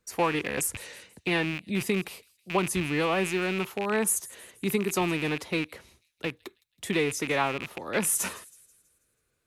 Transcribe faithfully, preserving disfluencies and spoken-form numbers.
forty years. And you think once you realize you're in the forest, you think it's only going to take like two days to get out of the forest.